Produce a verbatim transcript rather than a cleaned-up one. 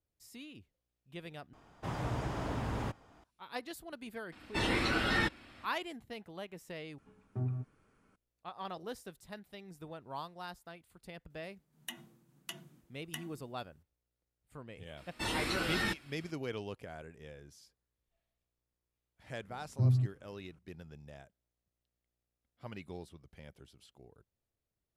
C, giving up. I just want to be very clear. I didn't think Legacy, uh, on a list of ten things that went wrong last night for Tampa Bay, maybe he was eleven for me. Yeah. maybe, maybe the way to look at it is, had Vasilevsky or Elliott been in the net, how many goals would the Panthers have scored?